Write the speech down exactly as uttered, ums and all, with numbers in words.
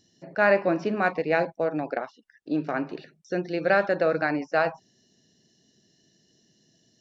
care conțin material pornografic infantil. Sunt livrate de organizații